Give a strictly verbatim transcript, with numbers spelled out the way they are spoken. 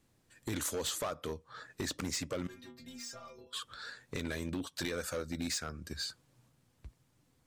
El fosfato es principalmente utilizados en la industria de fertilizantes.